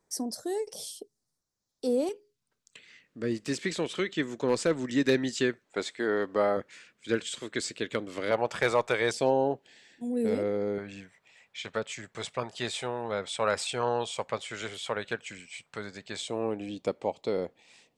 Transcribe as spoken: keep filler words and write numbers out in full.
son truc et... Bah, il t'explique son truc et vous commencez à vous lier d'amitié. Parce que, bah, au final, tu trouves que c'est quelqu'un de vraiment très intéressant. Oui, oui. Euh, il- je sais pas, tu poses plein de questions bah, sur la science, sur plein de sujets sur lesquels tu, tu te posais des questions. Et lui, il t'apporte euh,